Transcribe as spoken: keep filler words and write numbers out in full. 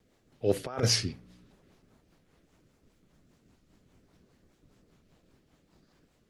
o Farsi.